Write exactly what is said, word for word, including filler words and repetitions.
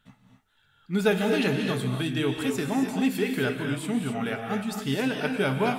Nous avions déjà vu dans une vidéo précédente l'effet que la pollution durant l'ère industrielle a pu avoir